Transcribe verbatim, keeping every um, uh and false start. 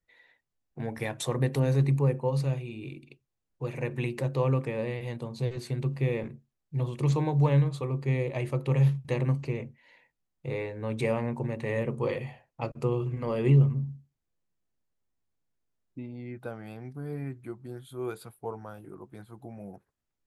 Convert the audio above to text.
como que absorbe todo ese tipo de cosas y pues replica todo lo que ves. Entonces siento que nosotros somos buenos, solo que hay factores externos que eh, nos llevan a cometer pues actos no debidos, ¿no? Y también, pues, yo pienso de esa forma, yo lo pienso como